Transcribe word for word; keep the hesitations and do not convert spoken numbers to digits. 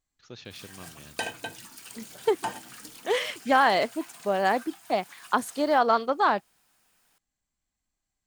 Kısa şaşırmam yani. Ya evet bu aralar bitti. Askeri alanda da artık